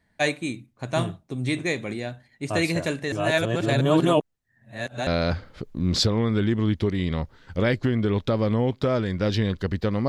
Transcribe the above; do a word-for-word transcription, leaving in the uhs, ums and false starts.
Try की, खत्म, हम्म। तुम जीत गए, बढ़िया। इस तरीके से चलते जाए तो शायद कुछ लोग Eh, Salone del Libro di Torino, Requiem dell'ottava nota, le indagini del capitano